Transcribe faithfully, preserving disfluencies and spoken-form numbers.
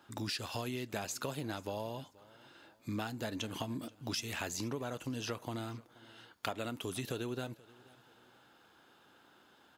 گوشه های دستگاه نوا، من در اینجا میخوام گوشه هزینه رو براتون اجرا کنم. قبلا هم توضیح داده بودم